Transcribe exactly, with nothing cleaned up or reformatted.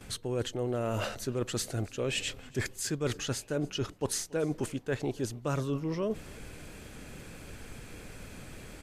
społeczną na cyberprzestępczość. Tych cyberprzestępczych podstępów i technik jest bardzo dużo.